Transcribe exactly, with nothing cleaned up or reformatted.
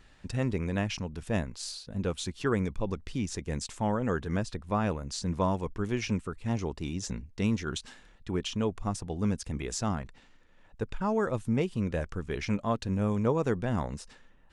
Tending the national defense and of securing the public peace against foreign or domestic violence involve a provision for casualties and dangers to which no possible limits can be assigned. The power of making that provision ought to know no other bounds